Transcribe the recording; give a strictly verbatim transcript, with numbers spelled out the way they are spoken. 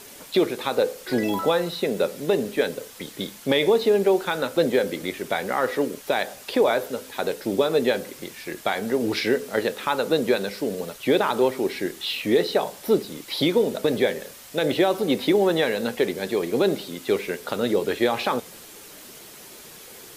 就是它的主观性的问卷的比例。美国新闻周刊呢，问卷比例是百分之二十五，在 Q S 呢，它的主观问卷比例是百分之五十，而且它的问卷的数目呢，绝大多数是学校自己提供的问卷人。那你学校自己提供问卷人呢，这里面就有一个问题，就是可能有的学校上